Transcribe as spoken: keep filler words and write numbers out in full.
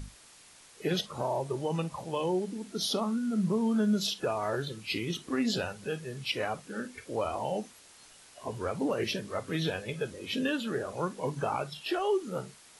is called The Woman Clothed with the Sun, the Moon, and the Stars, and she's presented in chapter twelve of Revelation, representing the nation Israel, or, or God's chosen.